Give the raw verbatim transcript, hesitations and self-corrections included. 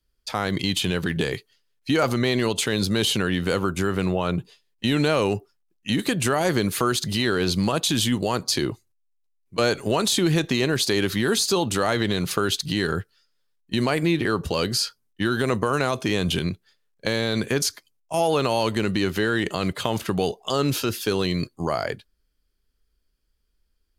time each and every day. If you have a manual transmission or you've ever driven one, you know you could drive in first gear as much as you want to. But once you hit the interstate, if you're still driving in first gear, you might need earplugs. You're going to burn out the engine, and it's all in all going to be a very uncomfortable, unfulfilling ride.